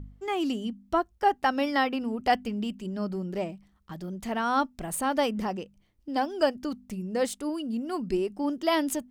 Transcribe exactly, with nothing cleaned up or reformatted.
ಇನ್ನ ಇಲ್ಲಿ ಪಕ್ಕಾ ತಮಿಳ್ನಾಡಿನ್ ಊಟ-ತಿಂಡಿ ತಿನ್ನೋದೂಂದ್ರೆ ಅದೊಂಥರ ಪ್ರಸಾದ ಇದ್ಹಾಗೆ. ನಂಗಂತೂ ತಿಂದಷ್ಟೂ ಇನ್ನೂ ಬೇಕೂಂತ್ಲೇ ಅನ್ಸತ್ತೆ.